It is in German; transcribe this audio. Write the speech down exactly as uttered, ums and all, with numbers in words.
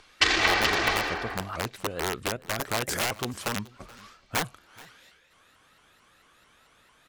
Das hat doch ein Halt, Wertbarkeitsdatum von... Hä?